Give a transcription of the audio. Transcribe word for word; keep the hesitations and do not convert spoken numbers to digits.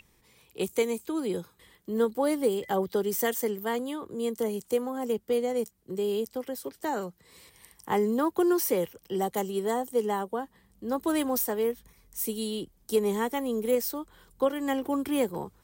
Está en estudio. No puede autorizarse el baño mientras estemos a la espera de, de estos resultados. Al no conocer la calidad del agua, no podemos saber si quienes hagan ingreso corren algún riesgo.